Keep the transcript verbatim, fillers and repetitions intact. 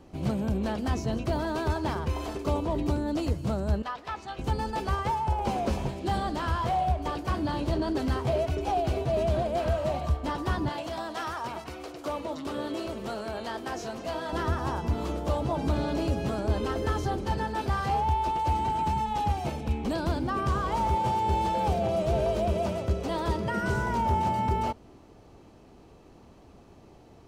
Mana na jangana, como mani, mana na jangana, na na e, na na e, na na na na na na e, na na na na, como mani, mana na jangana, como mani, mana na jangana, na na e, na na